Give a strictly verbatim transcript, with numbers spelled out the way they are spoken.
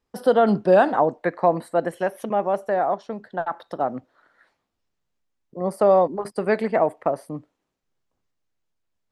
Dass du dann Burnout bekommst, weil das letzte Mal warst du ja auch schon knapp dran. Musst du, musst du wirklich aufpassen.